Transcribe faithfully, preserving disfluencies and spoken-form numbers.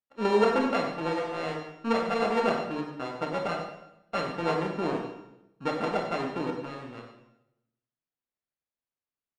รู้ว่าต้องแต่งตัวยังไงเนี่ยถ้าเราไม่แบบดูเขาเขาก็จะแต่งตัวไม่ถูกเดี๋ยวเขาจะใส่สูทมา